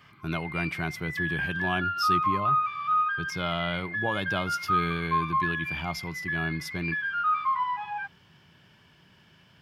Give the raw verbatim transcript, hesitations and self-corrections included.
and that will go and transfer through to headline C P I. But uh, what that does to the ability for households to go and spend